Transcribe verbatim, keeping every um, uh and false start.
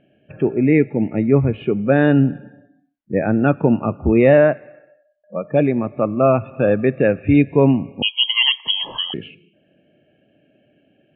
إليكم أيها الشبان لأنكم أقوياء وكلمة الله ثابتة فيكم.